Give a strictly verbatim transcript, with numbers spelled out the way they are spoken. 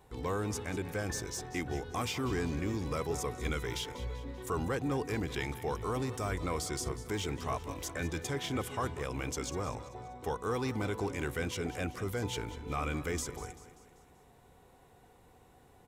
learns and advances, it will usher in new levels of innovation. From retinal imaging for early diagnosis of vision problems and detection of heart ailments as well, for early medical intervention and prevention non-invasively.